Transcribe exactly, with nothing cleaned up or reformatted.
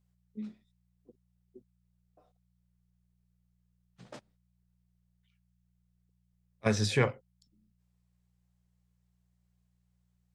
Ah, c'est sûr.